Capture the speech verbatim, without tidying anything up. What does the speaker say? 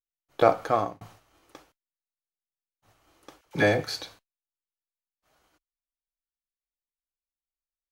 dot com. Next.